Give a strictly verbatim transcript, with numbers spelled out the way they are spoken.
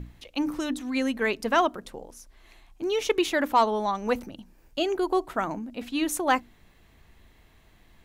includes really great developer tools, and you should be sure to follow along with me. In Google Chrome, if you select